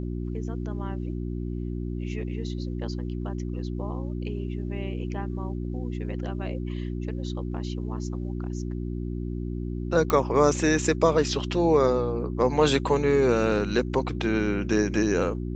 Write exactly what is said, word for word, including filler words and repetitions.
présente dans ma vie. Je, je suis une personne qui pratique le sport et je vais également au cours, je vais travailler. Je ne sors pas chez moi sans mon casque. D'accord, bah, c'est c'est pareil, surtout euh, bah, moi j'ai connu euh, l'époque de, des, des, euh,